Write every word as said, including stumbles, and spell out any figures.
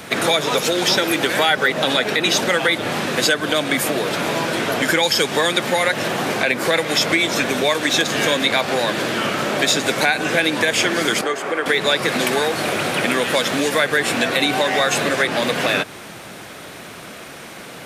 It causes the whole assembly to vibrate unlike any spinner rate has ever done before. You could also burn the product at incredible speeds due to the water resistance on the upper arm. This is the patent-pending death shimmer. There's no spinner rate like it in the world, and it'll cause more vibration than any hardwire spinner rate on the planet.